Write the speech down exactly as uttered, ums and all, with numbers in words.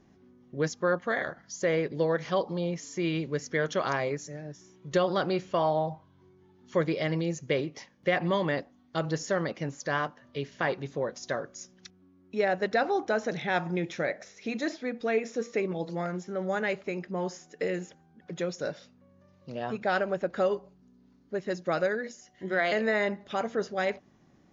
whisper a prayer. Say, Lord, help me see with spiritual eyes. Yes. Don't let me fall for the enemy's bait. That moment of discernment can stop a fight before it starts. Yeah, the devil doesn't have new tricks. He just replays the same old ones. And the one I think most is Joseph. Yeah. He got him with a coat with his brothers. Right. And then Potiphar's wife